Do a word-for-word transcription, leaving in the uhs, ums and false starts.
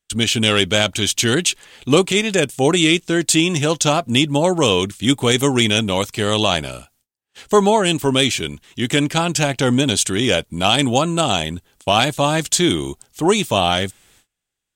Missionary Baptist Church, located at forty-eight thirteen Hilltop Needmore Road, Fuquay-Varina, North Carolina. For more information, you can contact our ministry at nine one nine, five five two, three five